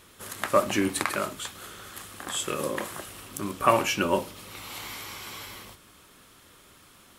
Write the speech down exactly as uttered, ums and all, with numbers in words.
VAT duty tax. So, and a pouch nut.